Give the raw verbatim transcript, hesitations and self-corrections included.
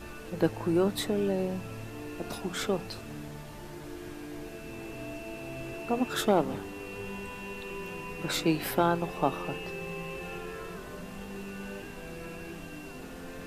הדקויות של התחושות. גם עכשיו, בשאיפה הנוכחת.